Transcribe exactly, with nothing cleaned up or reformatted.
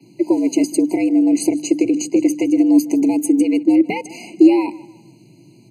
Пиковой части Украины ноль сорок четыре четыреста девяносто двадцать девять ноль пять. Я